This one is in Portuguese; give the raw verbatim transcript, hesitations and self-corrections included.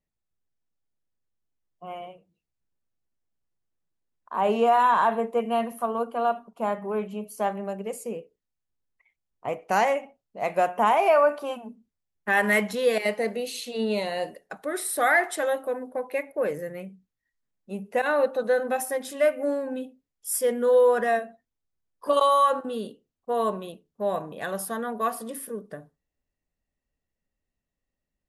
É. Aí a, a veterinária falou que, ela, que a gordinha precisava emagrecer. Aí tá, agora tá eu aqui. Tá na dieta, bichinha. Por sorte, ela come qualquer coisa, né? Então, eu tô dando bastante legume, cenoura. Come, come, come. Ela só não gosta de fruta.